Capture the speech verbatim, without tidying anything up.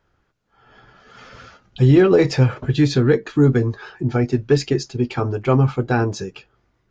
A year later, producer Rick Rubin invited Biscuits to become the drummer for Danzig.